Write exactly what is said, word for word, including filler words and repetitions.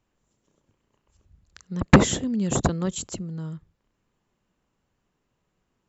напиши мне что ночь темна